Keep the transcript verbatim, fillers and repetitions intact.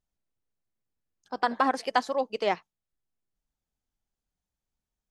Oh, tanpa harus kita suruh gitu ya?